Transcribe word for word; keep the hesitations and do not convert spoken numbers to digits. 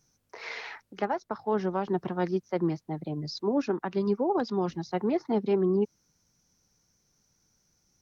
Для вас, похоже, важно проводить совместное время с мужем, а для него, возможно, совместное время не